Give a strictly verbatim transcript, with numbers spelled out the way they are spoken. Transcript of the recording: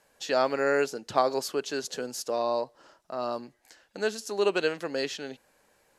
geometers and toggle switches to install. Um, and there's just a little bit of information in